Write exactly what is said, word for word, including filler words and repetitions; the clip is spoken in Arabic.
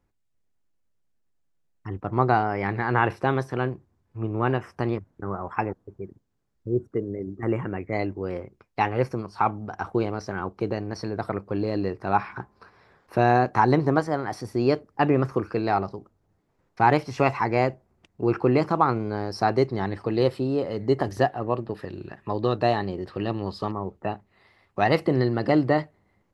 البرمجة يعني أنا عرفتها مثلا من وأنا في تانية ثانوي أو حاجة زي كده. عرفت إن ده ليها مجال، ويعني عرفت من أصحاب أخويا مثلا أو كده الناس اللي دخلوا الكلية اللي تبعها. فتعلمت مثلا أساسيات قبل ما أدخل الكلية على طول، فعرفت شوية حاجات. والكلية طبعا ساعدتني، يعني الكلية في اديتك زقة برضو في الموضوع ده، يعني الكلية منظمة وبتاع. وعرفت إن المجال ده